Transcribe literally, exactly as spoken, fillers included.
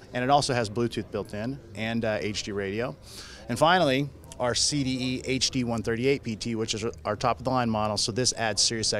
And it also has Bluetooth built in and uh, H D radio. And finally, our C D E H D one thirty-eight P T, which is our top of the line model. So this adds Sirius X M